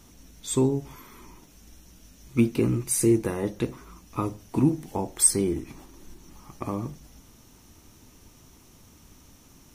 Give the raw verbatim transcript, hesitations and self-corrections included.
So we can say that a group of cells, a